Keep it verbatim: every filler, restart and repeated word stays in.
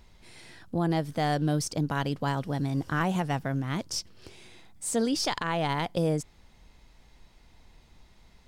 one of the most embodied wild women I have ever met. Celicia Aya is